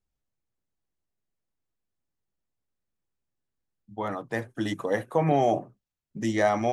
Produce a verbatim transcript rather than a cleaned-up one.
Bueno, te explico. Es como, digamos,